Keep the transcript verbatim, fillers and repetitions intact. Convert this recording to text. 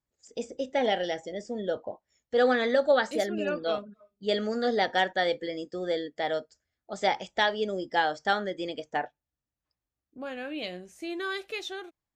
Es, esta es la relación, es un loco. Pero bueno, el loco va hacia Es el un mundo loco. y el mundo es la carta de plenitud del tarot. O sea, está bien ubicado, está donde tiene que estar. Bueno, bien. Sí, no, es que yo